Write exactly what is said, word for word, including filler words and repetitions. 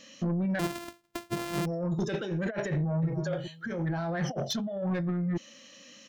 มึงนะโมงกูจะตื่นไม่ได้เจ็ดโมงกูจะเผื่อเวลาไว้หกชั่วโมงเลยมึง